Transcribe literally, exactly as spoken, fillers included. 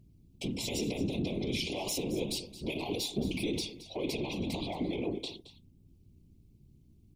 Die Präsidentin der Milchstraße wird, wenn alles gut geht, heute Nachmittag angelobt.